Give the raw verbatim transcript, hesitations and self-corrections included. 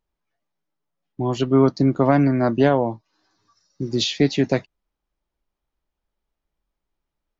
"Może był otynkowany na biało, gdy świecił takim